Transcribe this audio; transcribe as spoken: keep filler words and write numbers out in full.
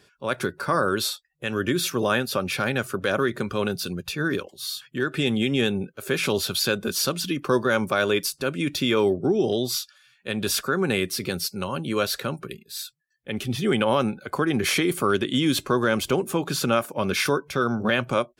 electric cars and reduce reliance on China for battery components and materials. European Union officials have said the subsidy program violates W T O rules and discriminates against non-U S companies. And continuing on, according to Schaefer, the E U's programs don't focus enough on the short-term ramp-up